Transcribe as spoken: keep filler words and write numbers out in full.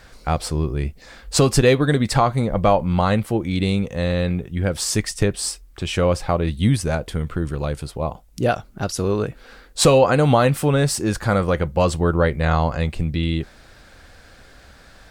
Absolutely. So today we're going to be talking about mindful eating, and you have six tips to show us how to use that to improve your life as well. Yeah, absolutely. So I know mindfulness is kind of like a buzzword right now and can be